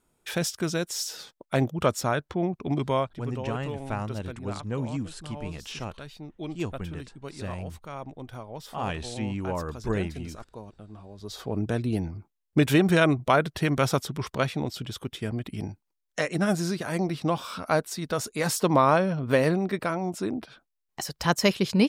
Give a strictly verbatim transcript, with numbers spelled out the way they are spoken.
festgesetzt, ein guter Zeitpunkt, um über die Bedeutung des Berliner Abgeordnetenhauses zu sprechen und natürlich über ihre Aufgaben und Herausforderungen als Präsidentin des Abgeordnetenhauses von Berlin. Mit wem wären beide Themen besser zu besprechen und zu diskutieren mit Ihnen? Erinnern Sie sich eigentlich noch, als Sie das erste Mal wählen gegangen sind? Also tatsächlich nicht.